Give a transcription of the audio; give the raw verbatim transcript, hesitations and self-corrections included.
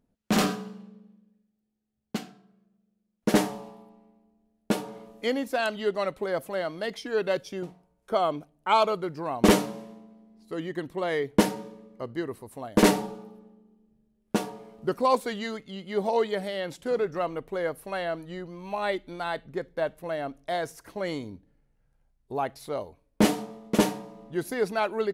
Anytime you're going to play a flair, make sure that you come out of the drum so you can play a beautiful flair. The closer you, you, you hold your hands to the drum to play a flam, you might not get that flam as clean like so. You see, it's not really